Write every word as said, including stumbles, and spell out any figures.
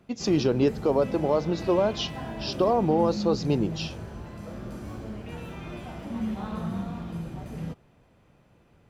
Nic-ži nětko wo tym rozmyslować, što móhło so změnić.